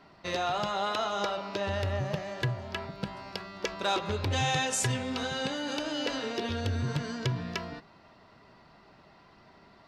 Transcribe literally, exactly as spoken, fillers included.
आपै प्रभ कै सिमरन